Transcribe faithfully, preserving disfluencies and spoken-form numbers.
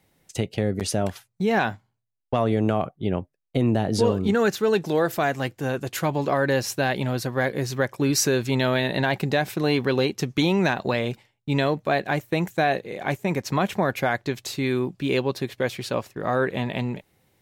to take care of yourself. Yeah. While you're not, you know, in that zone. Well, you know, it's really glorified, like the the troubled artist that, you know, is a re- is reclusive, you know, and, and I can definitely relate to being that way, you know, but I think that I think it's much more attractive to be able to express yourself through art and, and